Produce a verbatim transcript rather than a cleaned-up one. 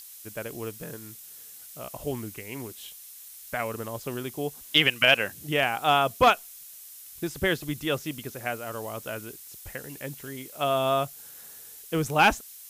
that it would have been uh, a whole new game, which that would have been also really cool. Even better. Yeah, uh, but this appears to be D L C because it has Outer Wilds as its parent entry. Uh, it was last